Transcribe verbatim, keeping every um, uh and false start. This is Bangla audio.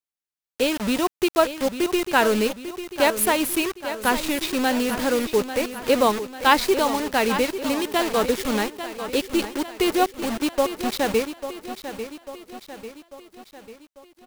এর বিরক্তিকর প্রকৃতির কারণে ক্যাপসাইসিন কাশির সীমা নির্ধারণ করতে এবং কাশি দমনকারীদের ক্লিনিক্যাল গবেষণায় একটি উত্তেজক উদ্দীপক হিসাবে